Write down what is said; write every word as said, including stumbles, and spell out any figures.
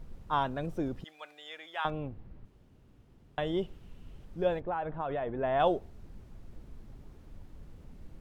อ่านหนังสือพิมพ์วันนี้หรือยังไอ้เรื่องนี้กลายเป็นข่าวใหญ่ไปแล้ว